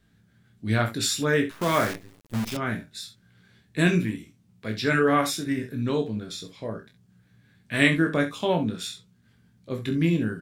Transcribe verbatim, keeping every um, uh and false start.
We have to slay pride in giants, envy by generosity and nobleness of heart, anger by calmness of demeanor